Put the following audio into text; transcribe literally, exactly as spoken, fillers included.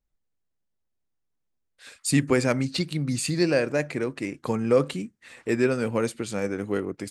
Sí, pues a mí Chica Invisible, la verdad, creo que con Loki es de los mejores personajes del juego. Te